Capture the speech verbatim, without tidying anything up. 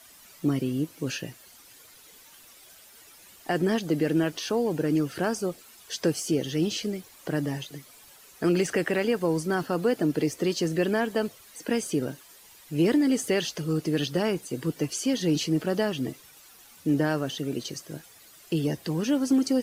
Марии Пуше. Однажды Бернард Шоу обронил фразу, что все женщины продажны. Английская королева, узнав об этом при встрече с Бернардом, спросила: «Верно ли, сэр, что вы утверждаете, будто все женщины продажны?» «Да, Ваше Величество». «И я тоже», — возмутилась